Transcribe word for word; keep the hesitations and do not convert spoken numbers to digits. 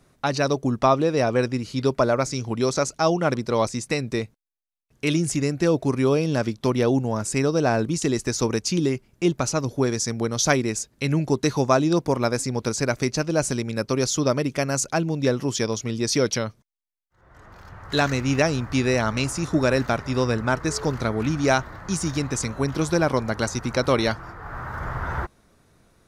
hallado culpable de haber dirigido palabras injuriosas a un árbitro asistente. El incidente ocurrió en la victoria uno a cero de la albiceleste sobre Chile el pasado jueves en Buenos Aires, en un cotejo válido por la decimotercera fecha de las eliminatorias sudamericanas al Mundial Rusia dos mil dieciocho. La medida impide a Messi jugar el partido del martes contra Bolivia y siguientes encuentros de la ronda clasificatoria.